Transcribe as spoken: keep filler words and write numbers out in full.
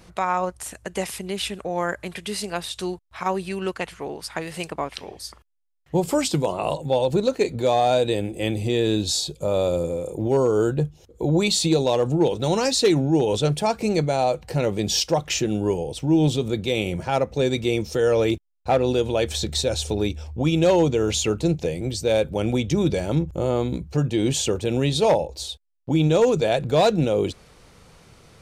about a definition or introducing us to how you look at roles, how you think about roles. Well, first of all, well, if we look at God and, and His uh, Word, we see a lot of rules. Now, when I say rules, I'm talking about kind of instruction rules, rules of the game, how to play the game fairly, how to live life successfully. We know there are certain things that when we do them, um, produce certain results. We know that, God knows